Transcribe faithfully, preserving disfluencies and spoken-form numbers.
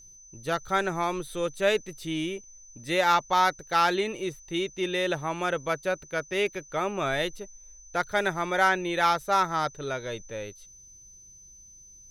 जखन हम सोचैत छी जे आपातकालीन स्थिति लेल हमर बचत कतेक कम अछि तखन हमरा निराशा हाथ लगैत अछि।